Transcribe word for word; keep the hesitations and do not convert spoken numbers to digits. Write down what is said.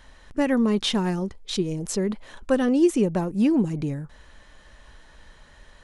"Better, my child," she answered, "but uneasy about you, my dear."